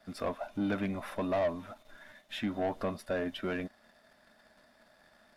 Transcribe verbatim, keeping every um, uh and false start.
of Living for Love. She walked on stage wearing